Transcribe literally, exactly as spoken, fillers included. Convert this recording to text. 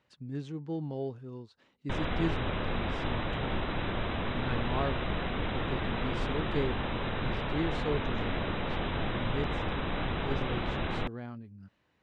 Its miserable molehills is a dismal place in the twilight, and I marvel that they can be so gay, these dear soldiers of ours, in the midst of the desolation surrounding them.